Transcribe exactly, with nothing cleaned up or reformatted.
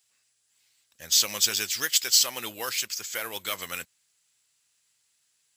And someone says, it's rich that someone who worships the federal government